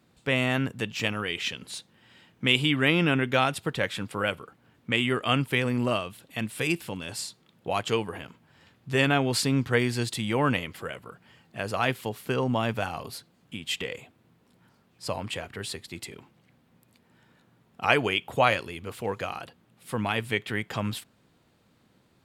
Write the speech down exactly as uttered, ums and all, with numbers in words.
span the generations. May he reign under God's protection forever. May your unfailing love and faithfulness watch over him. Then I will sing praises to your name forever, as I fulfill my vows each day. Psalm chapter sixty-two. I wait quietly before God, for my victory comes